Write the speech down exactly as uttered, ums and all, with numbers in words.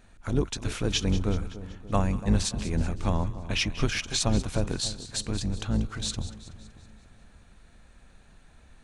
I looked at the fledgling bird, lying innocently in her palm, as she pushed aside the feathers, exposing a tiny crystal.